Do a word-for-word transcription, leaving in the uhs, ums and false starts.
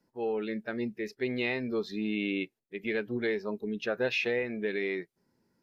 lentamente spegnendosi, le tirature sono cominciate a scendere,